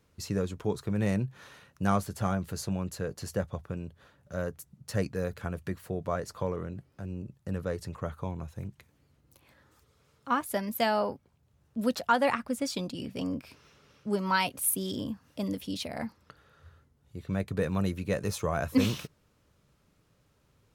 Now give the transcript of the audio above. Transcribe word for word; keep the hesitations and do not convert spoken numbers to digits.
You see those reports coming in, now's the time for someone to, to step up and uh, take the kind of Big Four by its collar and, and innovate and crack on, I think. Awesome. So which other acquisition do you think we might see in the future? You can make a bit of money if you get this right, I think.